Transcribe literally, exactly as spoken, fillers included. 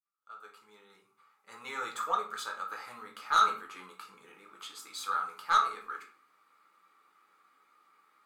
of the community, and nearly twenty percent of the Henry County, Virginia community, which is the surrounding county of Richmond.